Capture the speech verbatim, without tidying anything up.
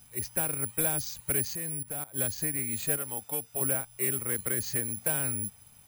Star Plus presenta la serie Guillermo Coppola, El Representante.